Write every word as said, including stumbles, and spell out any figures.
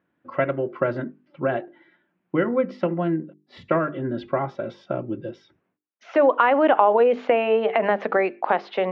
credible present threat. Where would someone start in this process uh, with this? So I would always say, and that's a great question,